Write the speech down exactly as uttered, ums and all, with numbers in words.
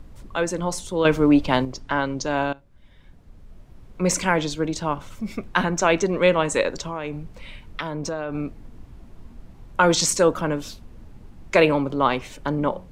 I was in hospital over a weekend, and uh, miscarriage is really tough, and I didn't realise it at the time, and um, I was just still kind of getting on with life and not